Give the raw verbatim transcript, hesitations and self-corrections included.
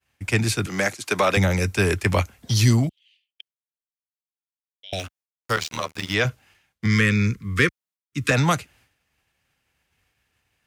kendte sig det mærkeligste, var dengang, at uh, det var You. Person of the Year. Men hvem i Danmark